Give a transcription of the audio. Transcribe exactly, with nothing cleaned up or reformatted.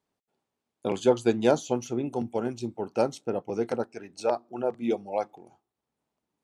Els llocs d'enllaç són sovint components importants per a poder caracteritzar una biomolècula.